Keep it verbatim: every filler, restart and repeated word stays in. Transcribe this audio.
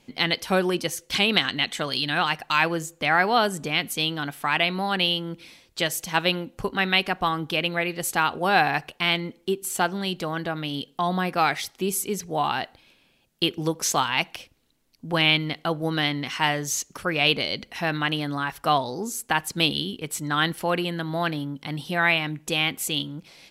And it totally just came out naturally, you know, like I was, there I was dancing on a Friday morning, just having put my makeup on, getting ready to start work. And it suddenly dawned on me, oh my gosh, this is what it looks like when a woman has created her money and life goals. That's me. It's nine forty in the morning and here I am dancing